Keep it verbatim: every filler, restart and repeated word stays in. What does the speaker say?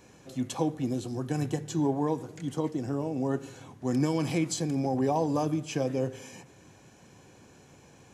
Utopianism. We're going to get to a world, utopia in her own word, where no one hates anymore. We all love each other.